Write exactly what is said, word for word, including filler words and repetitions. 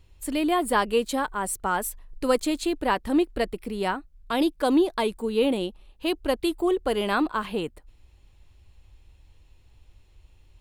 टचलेल्या जागेच्या आसपास त्वचेची प्राथमिक प्रतिक्रिया आणि कमी ऐकू येणे हे प्रतिकूल परिणाम आहेत.